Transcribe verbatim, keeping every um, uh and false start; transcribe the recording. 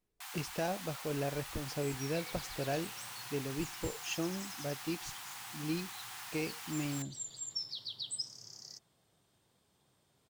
Está bajo la responsabilidad pastoral del obispo Jean-Baptiste Lee Ke-meun.